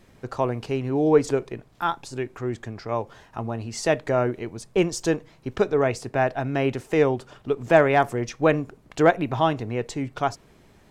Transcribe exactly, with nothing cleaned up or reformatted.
for Colin Keane, who always looked in absolute cruise control, and when he said go, it was instant. He put the race to bed and made a field look very average when directly behind him he had two class